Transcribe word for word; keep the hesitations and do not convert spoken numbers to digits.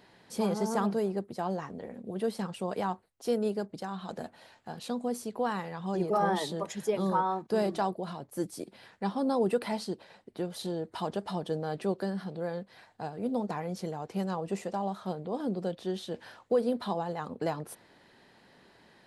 以前也是相对一个比较懒的人，哦、我就想说要建立一个比较好的呃生活习惯，然后也同时保持健康、嗯，对、嗯，照顾好自己。然后呢，我就开始就是跑着跑着呢，就跟很多人呃运动达人一起聊天呢，我就学到了很多很多的知识。我已经跑完两两次。